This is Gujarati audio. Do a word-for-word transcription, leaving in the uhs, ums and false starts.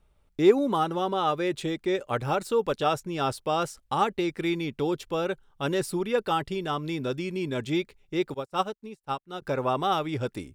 એવું માનવામાં આવે છે કે અઢારસો પચાસની આસપાસ આ ટેકરીની ટોચ પર અને સૂર્યકાંઠી નામની નદીની નજીક એક વસાહતની સ્થાપના કરવામાં આવી હતી.